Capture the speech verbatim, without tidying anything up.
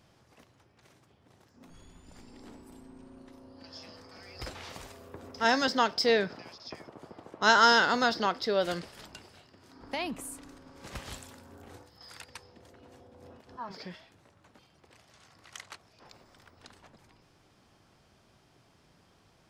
I almost knocked two. I, I almost knocked two of them. Thanks. Okay.